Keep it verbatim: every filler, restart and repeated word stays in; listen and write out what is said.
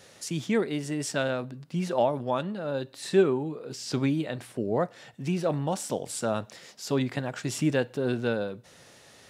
See, here is, is uh, these are one, uh, two, three, and four. These are muscles. Uh, so you can actually see that uh, the